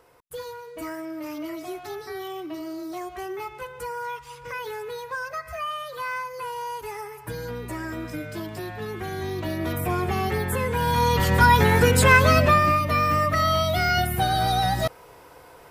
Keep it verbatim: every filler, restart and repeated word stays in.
Ding dong, I know you can hear me. Open up the door, I only wanna play a little. Ding dong, you can't keep me waiting. It's already too late for you to try and run away. I see you.